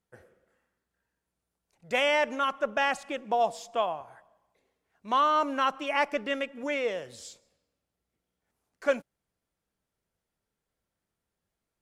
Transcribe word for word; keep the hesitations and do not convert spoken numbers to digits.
Dad, not the basketball star. Mom, not the academic whiz.